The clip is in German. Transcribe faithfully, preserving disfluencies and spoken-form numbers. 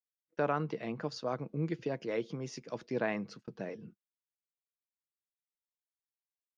Daran, die Einkaufswagen ungefähr gleichmäßig auf die Reihen zu verteilen.